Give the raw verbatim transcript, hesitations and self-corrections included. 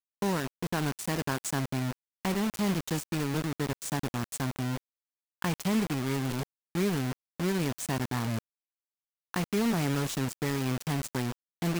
Or, if I'm upset about something, I don't tend to just be a little bit upset about something. I tend to be really, really, really upset about it. I feel my emotions very intensely, and